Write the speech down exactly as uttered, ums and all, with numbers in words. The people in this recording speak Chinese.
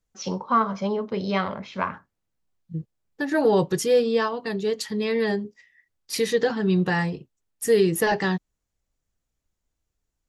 情况好像又不一样了，是吧？但是我不介意啊，我感觉成年人其实都很明白自己在干。